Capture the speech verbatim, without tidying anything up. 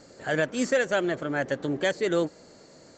हज़रत ईसा अलैहिस्सलाम ने फरमाया था तुम कैसे लोग